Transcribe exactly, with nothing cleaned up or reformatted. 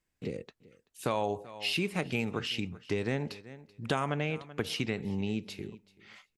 So she's had games where she didn't dominate, but she didn't need to.